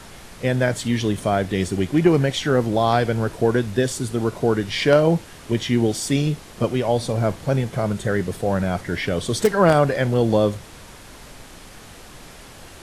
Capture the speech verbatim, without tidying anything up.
and that's usually five days a week. We do a mixture of live and recorded. This is the recorded show, which you will see, but we also have plenty of commentary before and after show. So stick around, and we'll love